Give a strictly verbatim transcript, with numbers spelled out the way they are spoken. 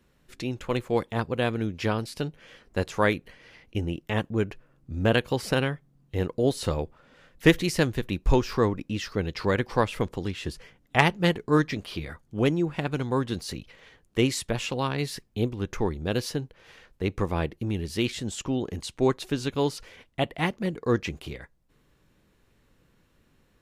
fifteen twenty-four Atwood Avenue, Johnston. That's right in the Atwood Medical Center. And also fifty-seven fifty Post Road, East Greenwich, right across from Felicia's. AdMed Urgent Care, when you have an emergency, they specialize in ambulatory medicine. They provide immunization, school, and sports physicals at AdMed Urgent Care.